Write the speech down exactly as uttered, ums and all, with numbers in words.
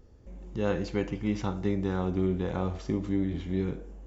ya it's practically something that I'll do that I'll still feel is weird